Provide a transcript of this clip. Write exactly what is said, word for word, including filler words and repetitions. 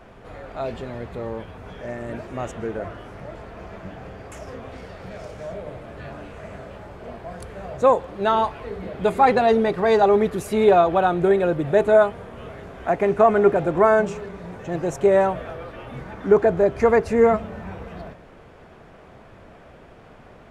uh, generator and mask builder. So now the fact that I didn't make RAID allow me to see uh, what I'm doing a little bit better. I can come and look at the grunge, change the scale, look at the curvature,